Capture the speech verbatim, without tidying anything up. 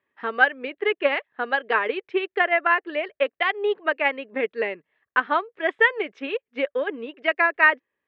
हमर मित्रकेँ हमर गाड़ी ठीक करयबाक लेल एकटा नीक मैकेनिक भेटलनि आ हम प्रसन्न छी जे ओ नीक जकाँ काज